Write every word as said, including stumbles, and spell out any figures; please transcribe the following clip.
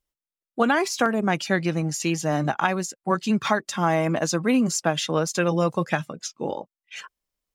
When I started my caregiving season, I was working part-time as a reading specialist at a local Catholic school.